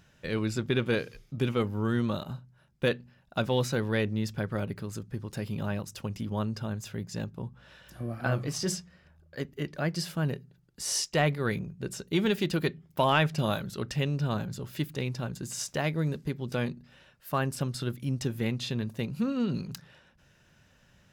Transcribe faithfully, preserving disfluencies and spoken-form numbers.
It was a bit of a bit of a rumour, but I've also read newspaper articles of people taking I E L T S twenty-one times, for example. Oh, wow. Um, it's just, it, it. I just find it staggering that even if you took it five times or ten times or fifteen times, it's staggering that people don't find some sort of intervention and think, hmm,